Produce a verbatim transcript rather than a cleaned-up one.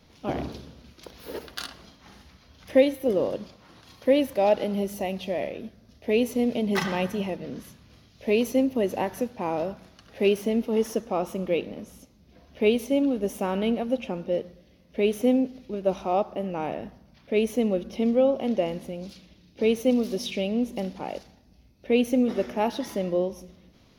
All right. Praise the Lord. Praise God in his sanctuary. Praise him in his mighty heavens. Praise him for his acts of power. Praise him for his surpassing greatness. Praise him with the sounding of the trumpet. Praise him with the harp and lyre. Praise him with timbrel and dancing. Praise him with the strings and pipe. Praise him with the clash of cymbals.